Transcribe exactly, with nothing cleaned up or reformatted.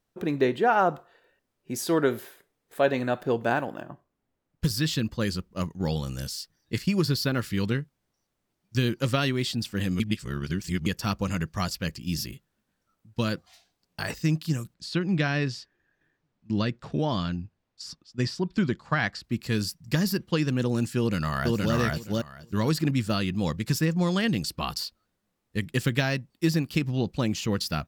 opening day job, he's sort of fighting an uphill battle now. Position plays a, a role in this. If he was a center fielder, the evaluations for him would be, he'd be a top one hundred prospect easy. But I think, you know, certain guys like Kwan, they slip through the cracks because guys that play the middle infield and are athletic, and are athletic they're always going to be valued more because they have more landing spots. If a guy isn't capable of playing shortstop,